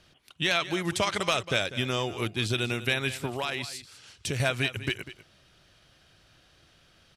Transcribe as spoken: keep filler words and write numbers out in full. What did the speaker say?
Yeah, yeah we, we were talking about, about that. that. You know, is it an advantage for Rice to have it?